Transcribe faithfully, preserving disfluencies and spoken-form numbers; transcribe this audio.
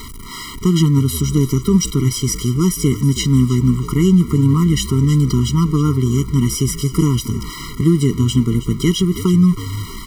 Также она рассуждает о том, что российские власти, начиная войну в Украине, понимали, что она не должна была влиять на российских граждан. Люди должны были поддерживать войну,